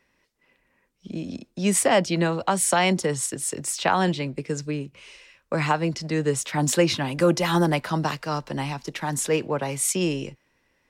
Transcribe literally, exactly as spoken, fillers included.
You said, you know, us scientists, it's it's challenging because we, we're having to do this translation. I go down and I come back up and I have to translate what I see.